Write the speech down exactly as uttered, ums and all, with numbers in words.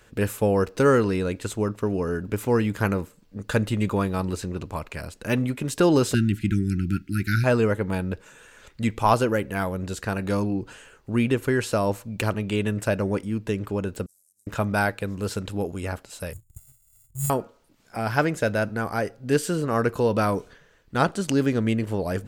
before thoroughly, like just word for word, before you kind of continue going on listening to the podcast. And you can still listen if you don't want to, but like I highly recommend you pause it right now and just kind of go read it for yourself, kind of gain insight on what you think, what it's about, and come back and listen to what we have to say. Now, uh, having said that, now I this is an article about not just living a meaningful life,